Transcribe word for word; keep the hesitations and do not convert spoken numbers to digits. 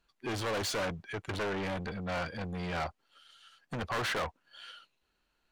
is what I said at the very end in the in the uh, in the post show.